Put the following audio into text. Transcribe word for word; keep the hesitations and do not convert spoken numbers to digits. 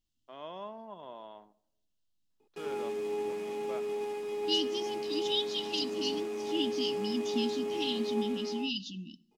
哦，对了，我明白。对，这是图凶是可以填具解谜题是太阳之谜还是月之谜？